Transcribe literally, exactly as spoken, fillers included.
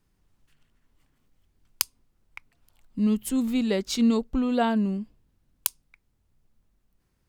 Ŋutsuvi le tsinokplu la nu.